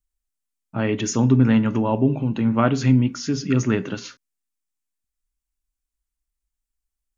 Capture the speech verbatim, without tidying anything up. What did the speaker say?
A edição do milênio do álbum contém vários remixes e as letras.